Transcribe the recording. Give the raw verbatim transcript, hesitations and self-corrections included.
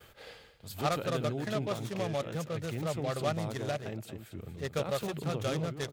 ଭାରତର ଦକ୍ଷିଣ ପଶ୍ଚିମ ମଧ୍ୟପ୍ରଦେଶର ବଡ଼ୱାନୀ ଜିଲ୍ଲାରେ ଏକ ପ୍ରସିଦ୍ଧ ଜୈନ